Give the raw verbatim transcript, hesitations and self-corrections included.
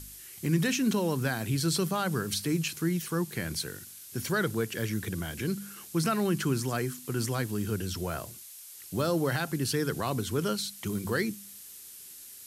In addition to all of that, he's a survivor of stage three throat cancer, the threat of which, as you can imagine, was not only to his life, but his livelihood as well. Well, we're happy to say that Rob is with us, doing great.